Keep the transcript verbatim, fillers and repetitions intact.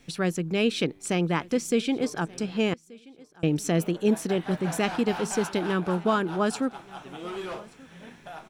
resignation, saying that decision is up to him. James says the incident with executive assistant number one was reported.